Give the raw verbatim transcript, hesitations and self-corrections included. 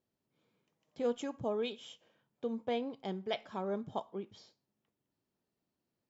Teochew Porridge Tumpeng and Blackcurrant Pork Ribs